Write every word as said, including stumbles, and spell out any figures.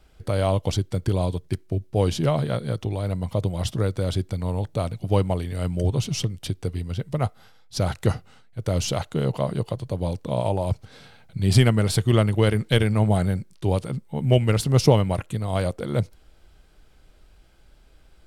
ja alkoi sitten tila-autot tippua pois ja, ja, ja tulla enemmän katumaastureita ja sitten on ollut tämä niin kuin voimalinjojen muutos, jossa nyt sitten viimeisimpänä sähkö ja täyssähkö, joka, joka tota valtaa alaa. Niin siinä mielessä kyllä niin kuin erin, erinomainen tuote, mun mielestä myös Suomen markkinaa ajatellen.